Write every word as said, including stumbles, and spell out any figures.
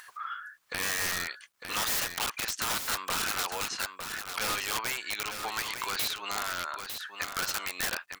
Eh, no sé por qué estaba tan baja la bolsa, pero yo vi y Grupo México es una, es una empresa minera.